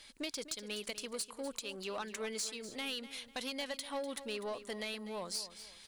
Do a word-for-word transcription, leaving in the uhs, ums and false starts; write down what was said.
admitted to me that he was courting you under an assumed name, but he never told me what the name was.